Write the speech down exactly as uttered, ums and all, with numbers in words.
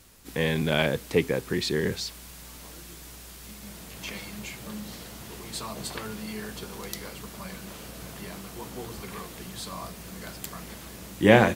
and I take that pretty serious. Change from what we saw at the start of the year to the way you guys were playing at the end? What, what was the growth that you saw in the guys in front of you? Yeah.